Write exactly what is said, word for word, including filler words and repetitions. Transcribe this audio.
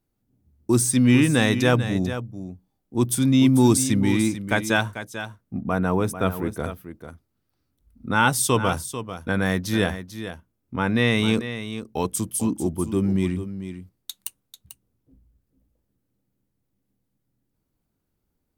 Osimiri Niger bụ otu n'ime osimiri kacha mkpa na West Africa, na-asọba na Nigeria ma na-enye ọtụtụ obodo mmiri.